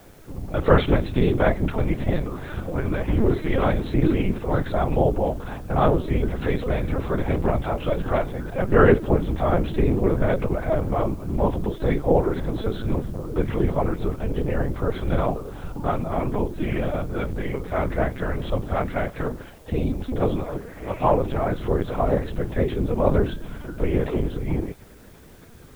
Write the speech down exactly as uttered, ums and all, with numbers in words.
I first met Steve back in twenty ten when he was the I N C lead for ExxonMobil, and I was the interface manager for the Hebron Topsides project. At various points in time, Steve would have had to have um, multiple stakeholders consisting of literally hundreds of engineering personnel on, on both the, uh, the, the contractor and subcontractor teams. He doesn't apologize for his high expectations of others, but yet he's he,